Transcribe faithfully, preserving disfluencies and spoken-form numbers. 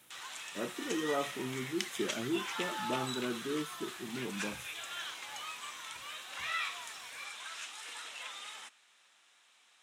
abaturage bafunze uduce ahitwa Bangladesh i Mombasa.